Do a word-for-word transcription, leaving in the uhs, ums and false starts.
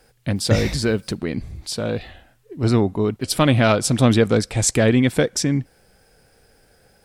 and so he deserved to win. So it was all good. It's funny how sometimes you have those cascading effects in